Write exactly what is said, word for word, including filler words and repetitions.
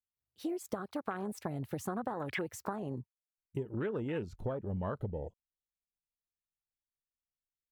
Here's Doctor Brian Strand for Sono Bello to explain. It really is quite remarkable.